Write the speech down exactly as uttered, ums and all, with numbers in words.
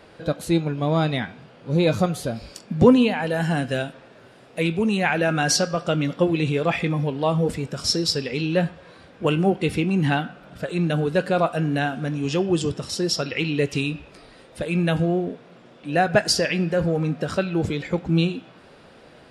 تقسيم الموانع وهي خمسة. بني على هذا، أي بني على ما سبق من قوله رحمه الله في تخصيص العلة والموقف منها، فإنه ذكر أن من يجوز تخصيص العلة فإنه لا بأس عنده من تخلف الحكم